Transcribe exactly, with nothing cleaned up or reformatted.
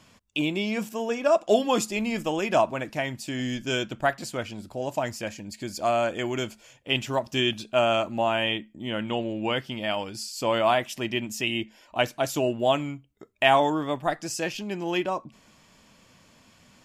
any of the lead up, almost any of the lead up when it came to the, the practice sessions, the qualifying sessions, because uh, it would have interrupted uh, my you know normal working hours. So I actually didn't see. I I saw one hour of a practice session in the lead up.